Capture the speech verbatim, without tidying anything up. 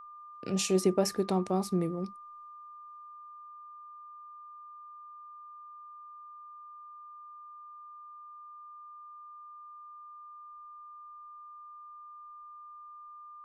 Je sais pas ce que t'en penses, mais bon.